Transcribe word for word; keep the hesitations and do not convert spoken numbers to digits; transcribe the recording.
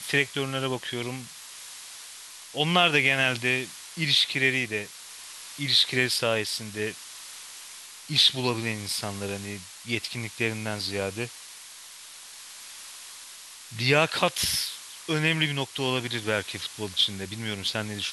traktörlere bakıyorum. Onlar da genelde ilişkileriyle, ilişkileri sayesinde iş bulabilen insanlar, hani yetkinliklerinden ziyade. Liyakat önemli bir nokta olabilir belki futbol içinde. Bilmiyorum, sen ne düşünüyorsun?